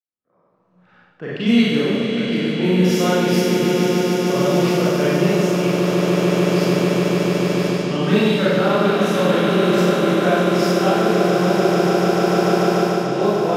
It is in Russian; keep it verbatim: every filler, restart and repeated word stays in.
Такие девушки, их ныне сами снились, потому что конец их близок. Но мы никогда бы не освободились от прекрасной стали.